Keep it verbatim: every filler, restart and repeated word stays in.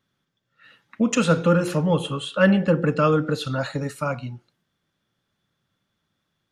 Muchos actores famosos han interpretado el personaje de Fagin.